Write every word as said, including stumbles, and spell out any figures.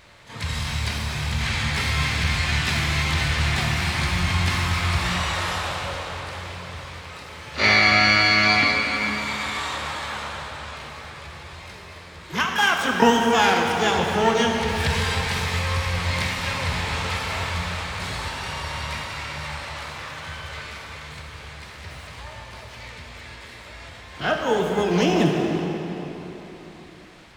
Bullfighters, California. That was real mean.